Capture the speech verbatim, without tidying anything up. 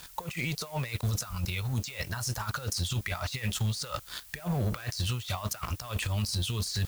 过去一周美股涨跌互见，纳斯达克指数表现出色，标普五百指数小涨，道琼指数持